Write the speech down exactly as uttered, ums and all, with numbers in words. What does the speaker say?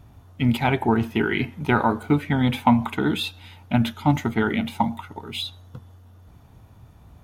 In category theory, there are covariant functors and contravariant functors.